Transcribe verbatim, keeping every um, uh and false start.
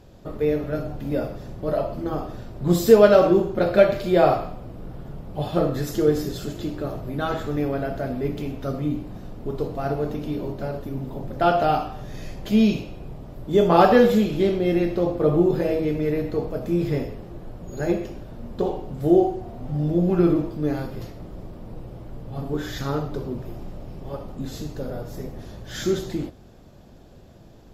पैर रख दिया और अपना गुस्से वाला रूप प्रकट किया, और जिसकी वजह से सृष्टि का विनाश होने वाला था। लेकिन तभी वो तो पार्वती की अवतार थी, उनको पता था कि ये महादेव जी ये मेरे तो प्रभु है, ये मेरे तो पति है, राइट। तो वो मूल रूप में आ गए और वो शांत हो गई, और इसी तरह से सृष्टि